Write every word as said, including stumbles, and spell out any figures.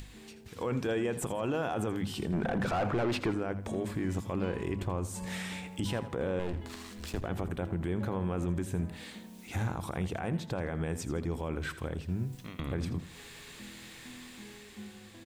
Und äh, jetzt Rolle, also ich, in Greipel habe ich gesagt, Profis, Rolle, Ethos. Ich habe äh, ich hab einfach gedacht, mit wem kann man mal so ein bisschen, ja, auch eigentlich einsteigermäßig über die Rolle sprechen. Mhm. Weil ich